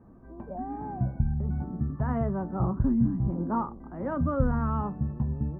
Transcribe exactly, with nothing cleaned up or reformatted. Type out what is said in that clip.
誰だかわかりませんが、ありがとうございます。